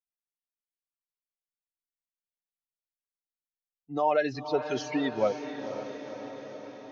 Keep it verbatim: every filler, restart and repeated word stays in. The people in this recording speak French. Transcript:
Non, là, les épisodes se suivent, ouais.